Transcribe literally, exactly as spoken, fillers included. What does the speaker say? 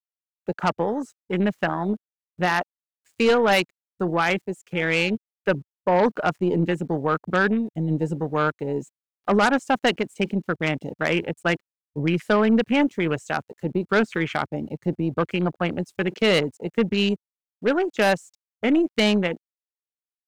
the couples in the film that feel like the wife is carrying the bulk of the invisible work burden. And invisible work is a lot of stuff that gets taken for granted, right? It's like refilling the pantry with stuff. It could be grocery shopping. It could be booking appointments for the kids. It could be really just anything that